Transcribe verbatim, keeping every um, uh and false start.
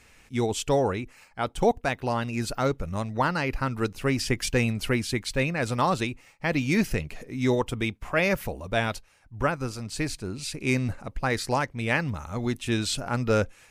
your story. Our talkback line is open on one eight hundred three one six three one six. As an Aussie, how do you think you're to be prayerful about brothers and sisters in a place like Myanmar, which is under